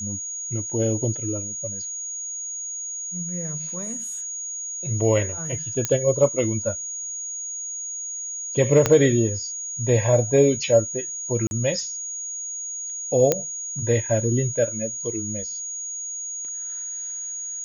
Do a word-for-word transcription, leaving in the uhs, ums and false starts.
No, no puedo controlarme con eso. Vea pues. Bueno, A ver. aquí te tengo otra pregunta. ¿Qué preferirías? ¿Dejar de ducharte por un mes o dejar el internet por un mes?